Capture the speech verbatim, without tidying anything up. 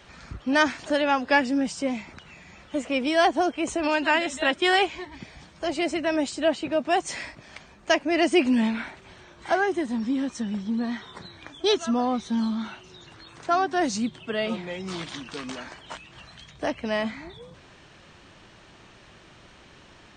No, tady vám ukážeme ještě hezký výlet. Holky se momentálně ztratily, takže jestli tam ještě další kopec, tak my rezignujeme. A dejte ten výhled, co vidíme. Nic moc, no. Tam to je hříb, prej. To není hříb tohle. Tak ne.